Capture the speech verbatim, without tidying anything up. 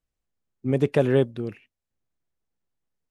الميديكال ريب دول.